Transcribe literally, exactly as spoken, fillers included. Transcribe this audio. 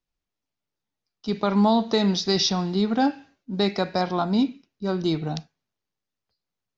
Qui per molt temps deixa un llibre, bé que perd l'amic i el llibre.